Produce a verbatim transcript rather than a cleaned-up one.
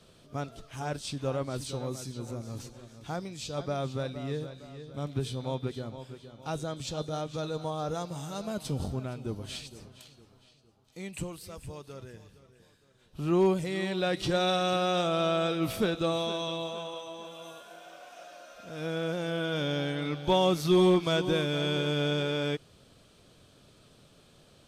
من هر چی دارم از شما سینه زن است. همین شب اولیه من به شما بگم ازم شب اول محرم همه تون خوننده باشید. اینطور صفا داره روحی لک الفدا باز اومده